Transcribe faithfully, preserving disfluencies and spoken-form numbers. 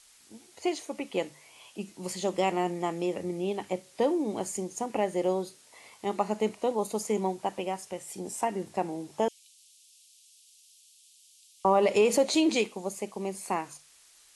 seja se for pequeno, e você jogar na, na mesa da menina, é tão, assim, tão prazeroso, é um passatempo tão gostoso, você montar, pegar as pecinhas, sabe, ficar montando. Olha, esse eu te indico, você começar.